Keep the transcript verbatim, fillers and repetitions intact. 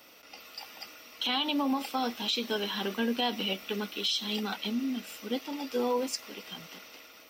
ކައިނިމުމަށްފަހު ތަށިދޮވެ ހަރުގަނޑުގައި ބެހެއްޓުމަކީ ޝައިމާ އެންމެ ފުރަތަމަ ދުވަހުވެސް ކުރި ކަންތައް